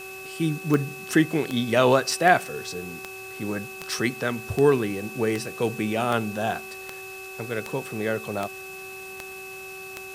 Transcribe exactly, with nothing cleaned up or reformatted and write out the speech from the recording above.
he would frequently yell at staffers, and he would treat them poorly in ways that go beyond that. I'm going to quote from the article now.